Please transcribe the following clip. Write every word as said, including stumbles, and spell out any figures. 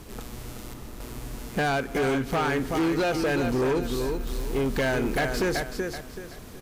Here you will find users and groups. You can access